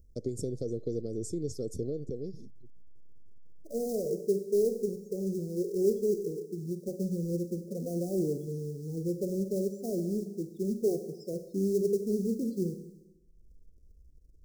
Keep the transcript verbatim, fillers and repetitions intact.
Tá pensando em fazer uma coisa mais assim nesse final de semana também? É, o que eu tô pensando, hoje eu pedi pra coordenadora ter que trabalhar hoje, né? Mas eu também quero sair, curtir um pouco, só que eu vou ter que me dividir.